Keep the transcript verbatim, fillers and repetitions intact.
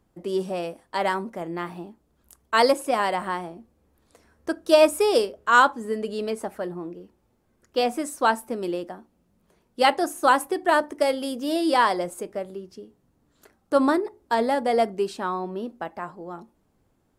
दी है, आराम करना है, आलस्य आ रहा है, तो कैसे आप ज़िंदगी में सफल होंगे? कैसे स्वास्थ्य मिलेगा? या तो स्वास्थ्य प्राप्त कर लीजिए या आलस्य कर लीजिए। तो मन अलग अलग दिशाओं में बटा हुआ।